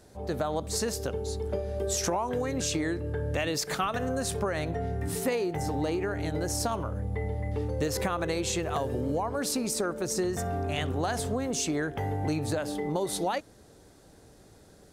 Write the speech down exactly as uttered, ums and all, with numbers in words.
Developed systems. Strong wind shear that is common in the spring fades later in the summer. This combination of warmer sea surfaces and less wind shear leaves us most likely